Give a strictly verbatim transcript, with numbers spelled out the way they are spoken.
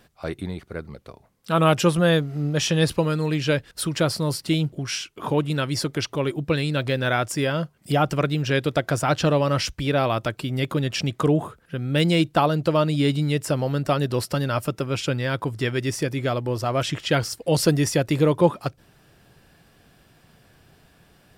aj iných predmetov. Áno, a čo sme ešte nespomenuli, že v súčasnosti už chodí na vysoké školy úplne iná generácia. Ja tvrdím, že je to taká začarovaná špirála, taký nekonečný kruh, že menej talentovaný jedinec sa momentálne dostane na ef té vé š nejako v deväťdesiatych alebo za vašich čias v osemdesiatych rokoch a